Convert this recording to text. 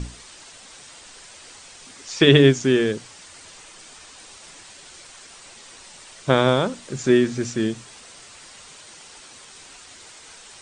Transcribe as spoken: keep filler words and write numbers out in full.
Sí, sí. Ajá, sí, sí, sí.